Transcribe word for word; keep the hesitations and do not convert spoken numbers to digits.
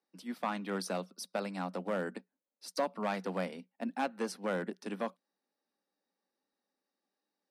If you find yourself spelling out a word, stop right away and add this word to the vocabulary.